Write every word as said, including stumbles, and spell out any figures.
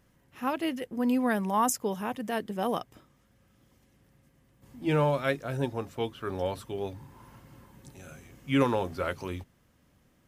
How did, when you were in law school, how did that develop? You know, I, I think when folks are in law school, yeah, you don't know exactly